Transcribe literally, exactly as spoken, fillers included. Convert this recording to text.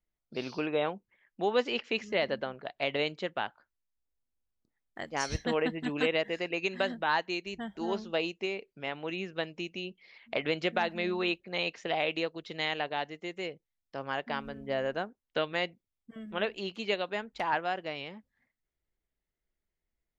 बिल्कुल गया हूँ। वो बस एक फिक्स रहता था उनका, एडवेंचर पार्क, जहाँ पे अच्छा। थोड़े से झूले रहते थे, लेकिन बस बात ये थी दोस्त हाँ। वही थे, मेमोरीज बनती थी। एडवेंचर पार्क में भी वो हम्म। एक ना एक स्लाइड या कुछ नया लगा देते थे, तो हमारा काम बन जाता हम्म। था। तो मैं, मतलब हम्म। एक ही जगह पे हम चार बार गए हैं।